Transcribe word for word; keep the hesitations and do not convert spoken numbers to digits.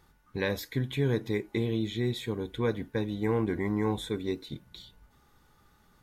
La sculpture était érigée sur le toit du pavillon de l'Union soviétique.